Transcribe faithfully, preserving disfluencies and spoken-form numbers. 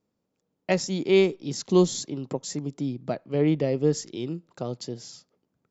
S E A is close in proximity but very diverse in cultures